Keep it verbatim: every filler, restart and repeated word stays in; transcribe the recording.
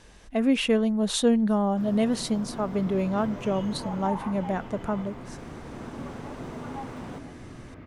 Every shilling was soon gone, and ever since I've been doing odd jobs and loafing about the publics.